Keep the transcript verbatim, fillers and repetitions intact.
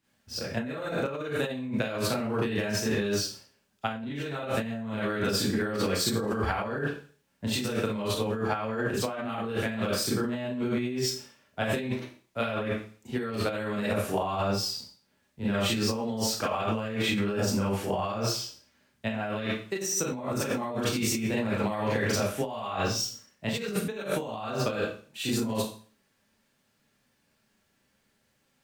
So, and the other, the other thing that was kind of working against it is I'm usually not a fan whenever the superheroes are like super overpowered, and she's like the most overpowered. It's why I'm not really a fan of like Superman movies. I think uh, like heroes better when they have flaws. You know, she's almost godlike. She really has no flaws, and I like it's the it's like the Marvel T C thing. Like the Marvel characters have flaws, and she has a bit of flaws, but she's the most